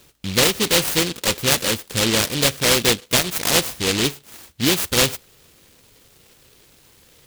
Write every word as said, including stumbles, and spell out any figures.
Welche das sind, erklärt euch Tolja in der Folge ganz ausführlich. Wir sprechen